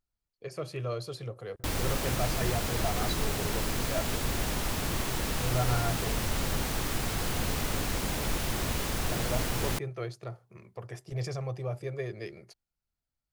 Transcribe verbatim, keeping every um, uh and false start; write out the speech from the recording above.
Eso sí lo, eso sí lo creo. Yo creo que el Barça ya aprieta más o lo que se hace. No da nada que que le das un por ciento extra, mm, porque tienes esa motivación de, de